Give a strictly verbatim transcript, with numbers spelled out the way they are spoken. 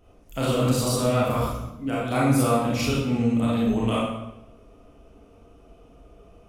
Also dann ist das Wasser einfach ja, langsam in Schritten an den Boden ab.